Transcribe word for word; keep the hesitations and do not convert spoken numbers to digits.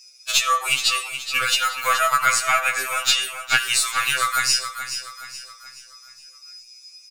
Kiro bwije kirakira kurwanya abakazi babeebirungi ah'izooba ry'abakazi.